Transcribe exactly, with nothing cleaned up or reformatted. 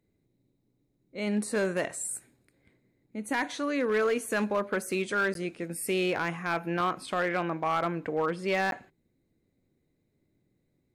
into this. It's actually a really simple procedure. As you can see, I have not started on the bottom doors yet.